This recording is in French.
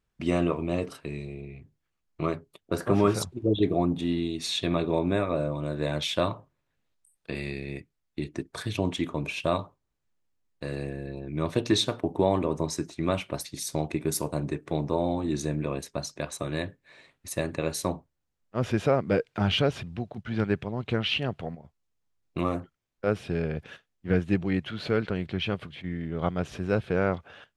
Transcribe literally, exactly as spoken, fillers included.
bien le remettre et ouais. Parce que Ouais, c'est moi aussi, ça. moi, j'ai grandi chez ma grand-mère, euh, on avait un chat et il était très gentil comme chat. Euh, mais en fait, les chats, pourquoi on leur donne cette image? Parce qu'ils sont en quelque sorte indépendants, ils aiment leur espace personnel. Et c'est intéressant. Hein, c'est ça. Bah, un chat, c'est beaucoup plus indépendant qu'un chien pour moi. Ouais, Ça, c'est... Il va se débrouiller tout seul, tandis que le chien, il faut que tu ramasses ses affaires.